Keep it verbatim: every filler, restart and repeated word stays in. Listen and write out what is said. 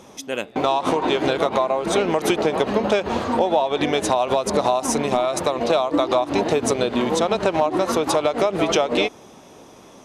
Նախորդ եւ ներկա կառավարությունները մրցույթ են կպկում, թե ով ավելի մեծ հարված կհասցնի Հայաստանում, թե արտագաղթին, թե ծնելիությանը, թե մարդկանց սոցիալական վիճակի